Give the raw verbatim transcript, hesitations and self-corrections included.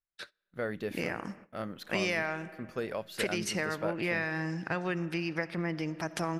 Very different. Yeah. Um, it's kind yeah. of complete opposite. Pretty terrible. Yeah, I wouldn't be recommending Patong.